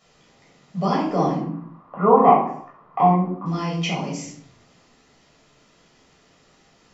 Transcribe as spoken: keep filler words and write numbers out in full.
Bygone, Rolex, and My Choice.